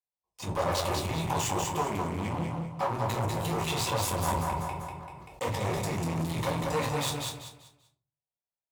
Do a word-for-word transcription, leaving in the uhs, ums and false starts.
την Παρασκευή είκοσι οκτώ Ιουνίου από την Κρατική Ορχήστρα Σφενών. Εκλεκτοί ελληνικοί καλλιτέχνες